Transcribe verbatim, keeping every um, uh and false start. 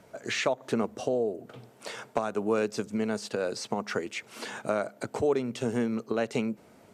shocked and appalled by the words of Minister Smotrich, uh, according to whom letting